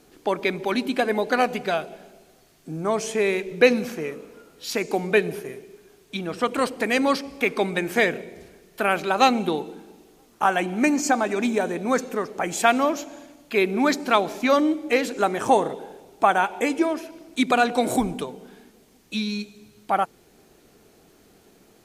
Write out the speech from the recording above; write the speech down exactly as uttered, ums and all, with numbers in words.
porque en política democrática no se vence, se convence. Y nosotros tenemos que convencer, trasladando a la inmensa mayoría de nuestros paisanos que nuestra opción es la mejor para ellos y para el conjunto. Y para